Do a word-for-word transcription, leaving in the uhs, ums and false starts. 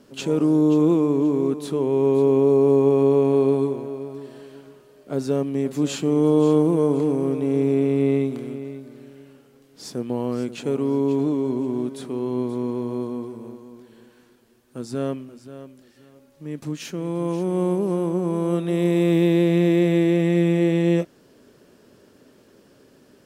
که رو تو ازم میپوشونی، سماع که رو تو ازم میپوشونی.